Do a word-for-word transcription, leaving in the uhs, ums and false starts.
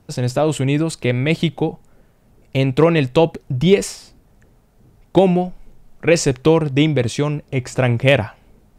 en Estados Unidos que México entró en el top diez como receptor de inversión extranjera.